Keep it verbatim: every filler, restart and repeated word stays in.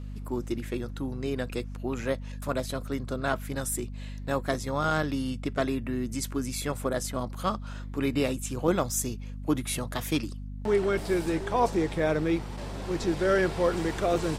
Côté il fait une tournée dans quelques projets Fondation Clinton a financé. Dans l'occasion, il était parlé de dispositions Fondation prend pour l'aider Haïti relancer production café. We went to the Coffee Academy, which is very important because in